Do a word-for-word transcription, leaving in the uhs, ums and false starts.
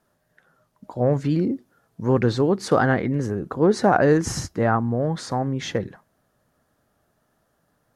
Granville wurde so zu einer Insel, größer als der Mont Saint-Michel.